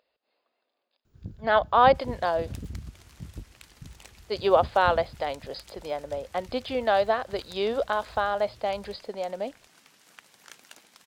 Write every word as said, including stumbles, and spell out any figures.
Now, I didn't know that you are far less dangerous to the enemy. And did you know that? That you are far less dangerous to the enemy?